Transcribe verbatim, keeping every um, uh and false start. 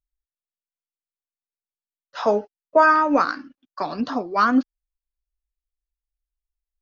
土瓜灣港島灣